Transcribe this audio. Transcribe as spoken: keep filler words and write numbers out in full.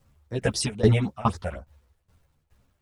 Это псевдоним автора.